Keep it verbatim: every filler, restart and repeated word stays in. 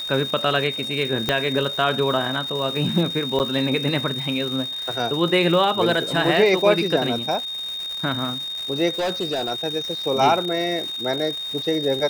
कभी पता लगे किसी के घर जाके गलत तार जोड़ा है ना, तो वाकई में फिर बहुत लेने के देने पड़ जाएंगे उसमें। हाँ, तो वो देख लो आप, अगर अच्छा है तो कोई दिक्कत नहीं है। हाँ हाँ मुझे एक और चीज जाना था, जैसे सोलार में मैंने कुछ एक जगह